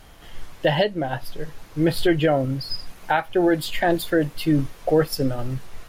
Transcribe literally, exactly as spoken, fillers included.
The headmaster, Mister Jones, afterwards transferred to Gorseinon.